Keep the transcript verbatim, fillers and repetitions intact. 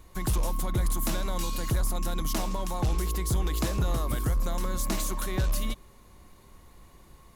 Fängst du Opfer gleich zu flennern und erklärst an deinem Stammbaum, warum ich dich so nicht nenne. Mein Rap-Name ist nicht so kreativ.